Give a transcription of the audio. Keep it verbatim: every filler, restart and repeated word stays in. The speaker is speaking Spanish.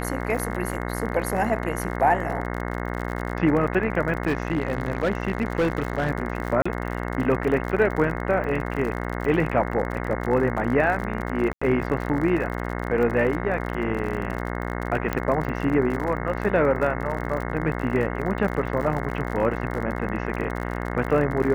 sí que es su, su personaje principal, ¿no? Sí, bueno, técnicamente sí, en el Vice City fue el personaje principal y lo que la historia cuenta es que él escapó, escapó de Miami y, e hizo su vida, pero de ahí a que a que sepamos si sigue vivo, no sé la verdad, no, no, no investigué, y muchas personas o muchos jugadores simplemente dicen que pues Tony murió